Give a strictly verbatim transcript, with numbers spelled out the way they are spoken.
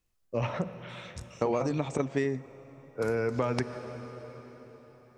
آه. طب وبعدين اللي حصل فيه ايه؟ آه، بعد